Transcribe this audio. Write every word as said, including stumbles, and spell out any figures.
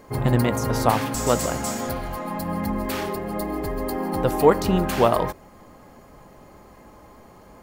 and emits a soft floodlight. The fourteen twelve